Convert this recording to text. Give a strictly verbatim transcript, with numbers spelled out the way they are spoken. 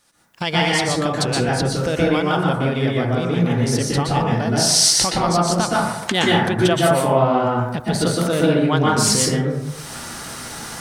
Hi guys, welcome to episode thirty-one of The Beauty of Rugby. My name is Sim Tong, and let's talk about some stuff. Yeah, good job for episode thirty-one, Sim.